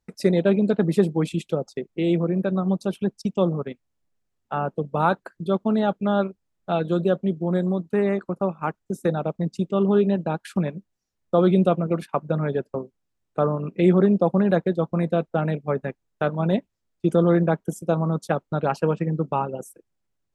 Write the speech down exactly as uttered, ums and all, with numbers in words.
দেখছেন, এটার কিন্তু একটা বিশেষ বৈশিষ্ট্য আছে। এই হরিণটার নাম হচ্ছে আসলে চিতল হরিণ। আহ তো বাঘ যখনই আপনার, আহ, যদি আপনি বনের মধ্যে কোথাও হাঁটতেছেন আর আপনি চিতল হরিণের ডাক শুনেন, তবে কিন্তু আপনাকে একটু সাবধান হয়ে যেতে হবে। কারণ এই হরিণ তখনই ডাকে যখনই তার প্রাণের ভয় থাকে। তার মানে চিতল হরিণ ডাকতেছে, তার মানে হচ্ছে আপনার আশেপাশে কিন্তু বাঘ আছে।